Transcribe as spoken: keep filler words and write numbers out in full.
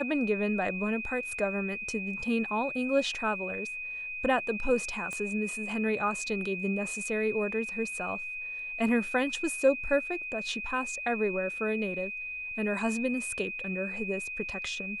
had been given by Bonaparte's government to detain all English travelers, but at the post houses Missus Henry Austen gave the necessary orders herself, and her French was so perfect that she passed everywhere for a native, and her husband escaped under this protection.